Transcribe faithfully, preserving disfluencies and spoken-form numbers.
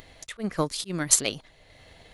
twinkled humorously.